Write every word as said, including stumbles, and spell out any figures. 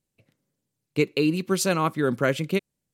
Get eighty percent off your impression kit